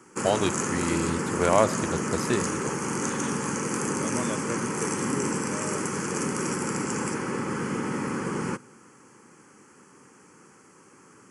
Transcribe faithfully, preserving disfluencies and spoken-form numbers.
Prendre et puis tu verras ce qui va te passer. Vraiment la vraie dictature,